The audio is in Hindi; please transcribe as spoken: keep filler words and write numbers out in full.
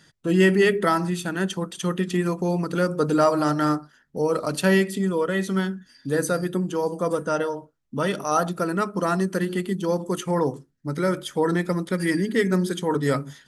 तो ये भी एक ट्रांजिशन है, छोटी छोटी चीजों को मतलब बदलाव लाना। और अच्छा एक चीज हो रहा है इसमें, जैसा अभी तुम जॉब का बता रहे हो भाई, आजकल ना पुराने तरीके की जॉब को छोड़ो। मतलब छोड़ने का मतलब ये नहीं कि एकदम से छोड़ दिया।